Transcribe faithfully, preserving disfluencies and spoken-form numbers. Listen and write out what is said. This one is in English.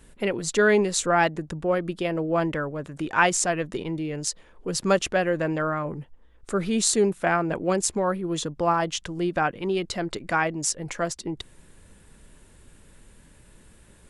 and it was during this ride that the boy began to wonder whether the eyesight of the Indians was much better than their own, for he soon found that once more he was obliged to leave out any attempt at guidance and trust in